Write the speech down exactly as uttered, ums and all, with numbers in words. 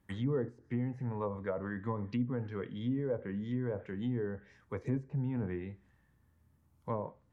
You are experiencing the love of God, where you're going deeper into it year after year after year with His community. Well,